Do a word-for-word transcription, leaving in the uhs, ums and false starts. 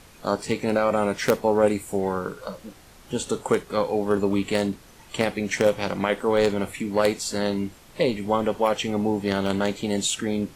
uh, taking it out on a trip already for uh, just a quick uh, over the weekend camping trip. Had a microwave and a few lights, and hey, you wound up watching a movie on a nineteen inch screen